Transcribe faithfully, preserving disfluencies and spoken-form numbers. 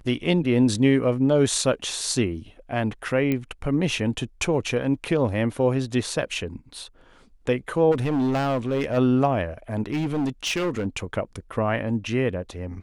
The Indians knew of no such sea, and craved permission to torture and kill him for his deceptions. They called him loudly a liar, and even the children took up the cry and jeered at him.